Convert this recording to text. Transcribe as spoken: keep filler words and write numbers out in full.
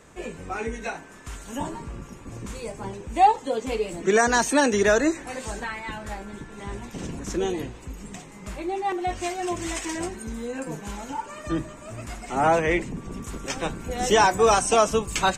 पानी भी जा दो दो छे रे पिलाना स्नान दिरा रे अरे बताया आवरा ने पिलाना स्नान है इने ने हमले खेले मोबाइल खेलो ये भगवान हां हेड देखा सी आगो आसो आसो फास्ट